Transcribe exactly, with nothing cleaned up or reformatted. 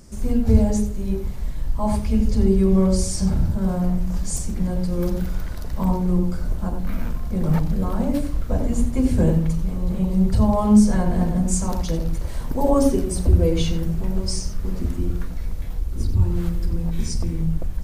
Still bears the half-kilter humorous um, signature on Look at, you know, life, but it's different in, in tones and, and, and subject. What was the inspiration? What was what did the inspire you to make this film?